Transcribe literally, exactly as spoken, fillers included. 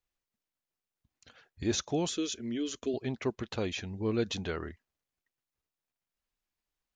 His courses in musical interpretation were legendary.